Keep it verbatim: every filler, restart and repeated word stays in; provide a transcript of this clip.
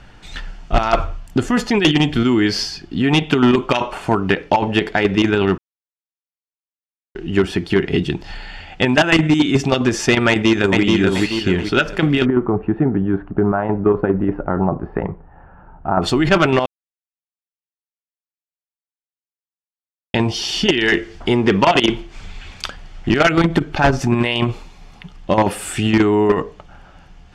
Uh, the first thing that you need to do is you need to look up for the object I D that your secure agent. And that I D is not the same I D that we use here. So that can be a little confusing, but just keep in mind those I Ds are not the same. Uh, so we have another. And here in the body, you are going to pass the name of your